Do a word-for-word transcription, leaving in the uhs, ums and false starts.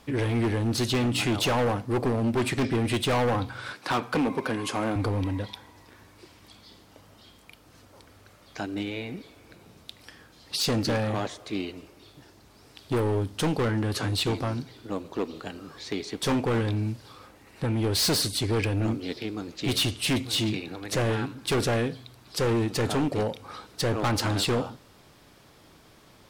人与人之间去交往，如果我们不去跟别人去交往，他根本不可能传染给我们的。现在有中国人的禅修班，中国人那么有四十几个人一起聚集在就在在在中国在办禅修。